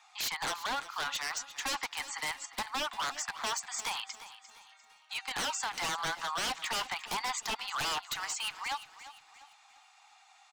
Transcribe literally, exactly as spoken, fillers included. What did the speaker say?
on road closures, traffic incidents, and roadworks across the state. You can also download the Live Traffic N S W app to receive real